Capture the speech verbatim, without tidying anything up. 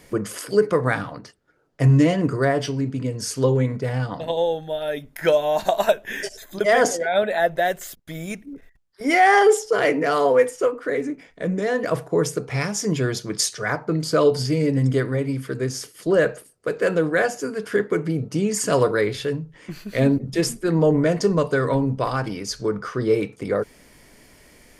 would flip around and then gradually begin slowing down. Oh my God. Flipping yes. around at that speed? Yes, I know. It's so crazy. And then, of course, the passengers would strap themselves in and get ready for this flip. But then the rest of the trip would be deceleration, and just the momentum of their own bodies would create the art.